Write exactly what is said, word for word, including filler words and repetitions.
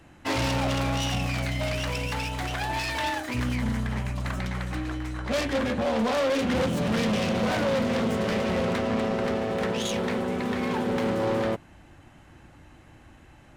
Thank you, people. Why are you screaming? Why are you screaming?